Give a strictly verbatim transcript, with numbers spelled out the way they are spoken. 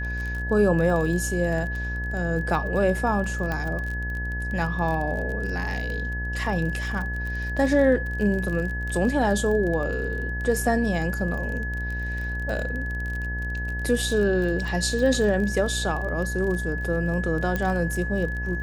会有没有一些呃岗位放出来，然后来看一看。但是嗯，怎么总体来说，我这三年可能呃就是还是认识的人比较少，然后所以我觉得能得到这样的机会也不